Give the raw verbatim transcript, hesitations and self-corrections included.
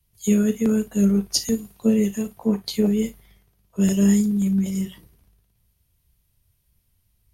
igihe bari bagarutse gukorera ku Kibuye baranyemerera